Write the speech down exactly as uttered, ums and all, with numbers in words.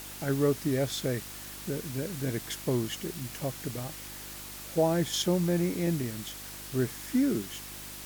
I wrote the essay that, that, that exposed it and talked about why so many Indians refused